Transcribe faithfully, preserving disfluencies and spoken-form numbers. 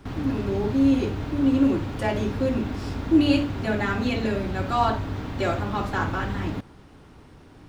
หนูรู้พี่พรุ่งนี้หนูจะดีขึ้นพรุ่งนี้เดี๋ยวน้ำเย็นเลยแล้วก็เดี๋ยวทำความสะอาดบ้านให้